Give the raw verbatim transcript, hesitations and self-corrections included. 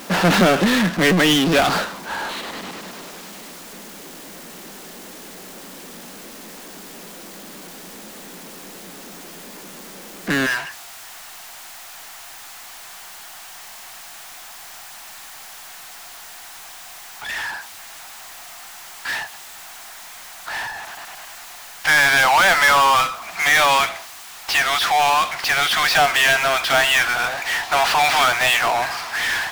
没什么印象。嗯。对对对，我也没有没有解读出解读出像别人那么专业的、那么丰富的内容。